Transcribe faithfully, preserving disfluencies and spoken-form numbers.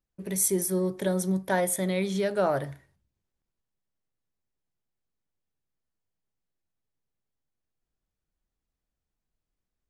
Eu preciso transmutar essa energia agora.